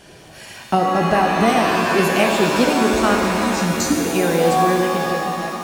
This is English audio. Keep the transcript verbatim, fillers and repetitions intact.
uh, about them is actually getting the population to areas where they can get